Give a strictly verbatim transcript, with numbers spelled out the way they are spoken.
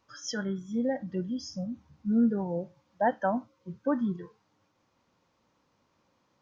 sur les îles de Luçon, Mindoro, Batan et Polillo.